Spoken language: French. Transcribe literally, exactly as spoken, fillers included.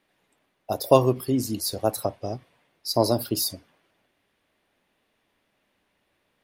À trois reprises il se rattrapa, sans un frisson.